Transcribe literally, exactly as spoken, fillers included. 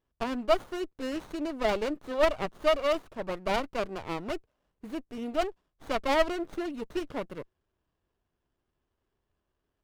अहमदस सۭتۍ पेश यِنہٕ والٮ۪ن ژور افسر ٲسۍ خبردار کرنہٕ آمٕتۍ زِ تِہنٛدٮ۪ن سکاورن چھُ یِتھُے خطرٕ